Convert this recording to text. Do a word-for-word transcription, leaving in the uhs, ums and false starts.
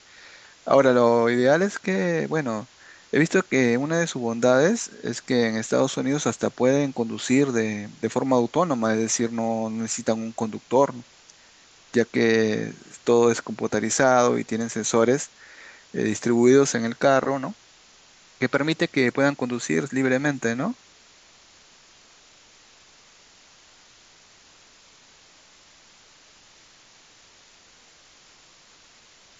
Ahora, lo ideal es que, bueno, he visto que una de sus bondades es que en Estados Unidos hasta pueden conducir de, de forma autónoma, es decir, no necesitan un conductor, ya que todo es computarizado y tienen sensores eh, distribuidos en el carro, ¿no? Que permite que puedan conducir libremente, ¿no?